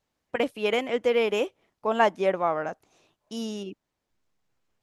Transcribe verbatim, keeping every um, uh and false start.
prefieren el tereré con la hierba, ¿verdad? Y